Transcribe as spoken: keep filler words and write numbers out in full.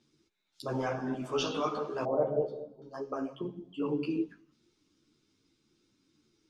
Baina glifosatoak laborategian nahi baditu, jonki...